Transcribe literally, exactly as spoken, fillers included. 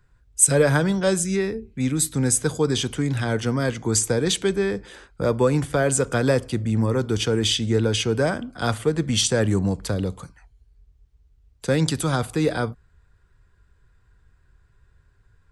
سر همین قضیه ویروس تونسته خودش تو این هرج و مرج گسترش بده و با این فرض غلط که بیمارا دچار شیگلا شدن افراد بیشتری رو مبتلا کنه، تا اینکه تو هفته اول